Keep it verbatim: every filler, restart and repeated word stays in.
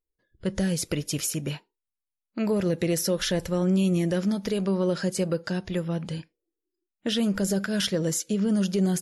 пытаясь прийти в себя. Горло, пересохшее от волнения, давно требовало хотя бы каплю воды. Женька закашлялась и вынужденно